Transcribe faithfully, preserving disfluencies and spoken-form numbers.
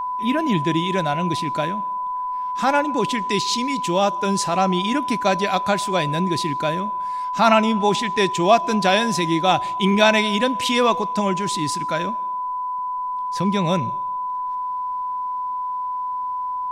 이런 일들이 일어나는 것일까요? 하나님 보실 때 심히 좋았던 사람이 이렇게까지 악할 수가 있는 것일까요? 하나님 보실 때 좋았던 자연세계가 인간에게 이런 피해와 고통을 줄 수 있을까요? 성경은